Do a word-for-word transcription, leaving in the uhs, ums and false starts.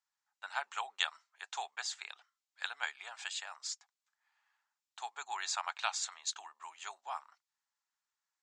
Den här bloggen är Tobbes fel, eller möjligen förtjänst. Tobbe går i samma klass som min storbror Johan.